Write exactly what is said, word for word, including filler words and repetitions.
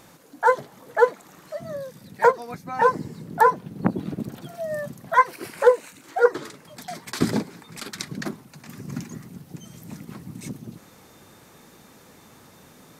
Careful, Wishbone.